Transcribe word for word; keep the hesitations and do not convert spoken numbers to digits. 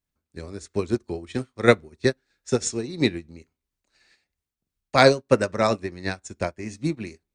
И он использует коучинг в работе со своими людьми. Павел подобрал для меня цитаты из Библии.